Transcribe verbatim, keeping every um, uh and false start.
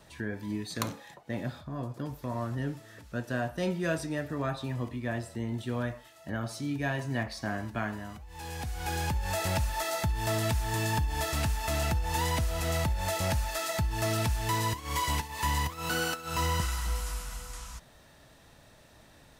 to review. So thank oh don't fall on him. But uh, thank you guys again for watching. I hope you guys did enjoy, and I'll see you guys next time. Bye now.